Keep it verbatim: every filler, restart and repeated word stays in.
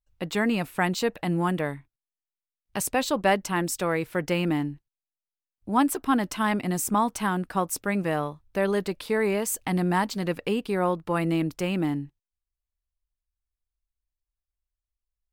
a journey of friendship and wonder. A special bedtime story for Damon. Once upon a time in a small town called Springville, there lived a curious and imaginative eight-year-old boy named Damon.